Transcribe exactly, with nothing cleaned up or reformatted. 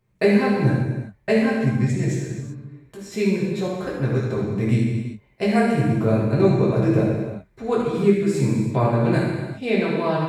ꯑꯩꯍꯥꯛꯅ ꯑꯩꯍꯥꯛꯀꯤ ꯕꯤꯖꯅꯦꯁ ꯑꯗꯨ ꯇꯁꯦꯡꯅ ꯆꯥꯎꯈꯠꯅꯕ ꯇꯧꯕꯗꯒꯤ ꯑꯩꯍꯥꯛꯀꯤ ꯗꯨꯀꯥꯟ ꯑꯅꯧꯕ ꯑꯗꯨꯗ ꯄꯣꯠ ꯌꯦꯞꯄꯁꯤꯡ ꯄꯥꯟꯅꯕꯅ ꯍꯦꯟꯅ ꯋꯥꯔꯦ꯫